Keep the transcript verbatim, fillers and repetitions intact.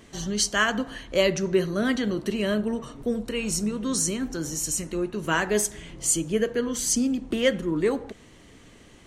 No estado é a de Uberlândia, no Triângulo, com três mil duzentas e sessenta e oito vagas, seguida pelo Cine Pedro Leopoldo.